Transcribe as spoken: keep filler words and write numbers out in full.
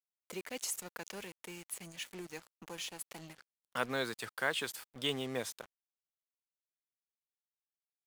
Три качества, которые ты ценишь в людях больше остальных. Одно из этих качеств — гений места.